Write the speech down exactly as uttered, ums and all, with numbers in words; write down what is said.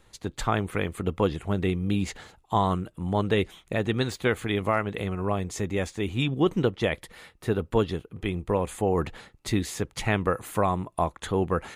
the time frame for the budget when they meet on Monday. Uh, the Minister for the Environment, Eamon Ryan, said yesterday he wouldn't object to the budget being brought forward to September from October.